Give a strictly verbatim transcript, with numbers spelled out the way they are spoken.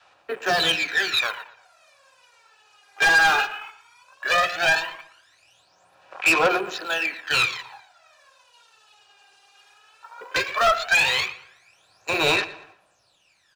Visualization. The gradual evolutionary state. The first stage is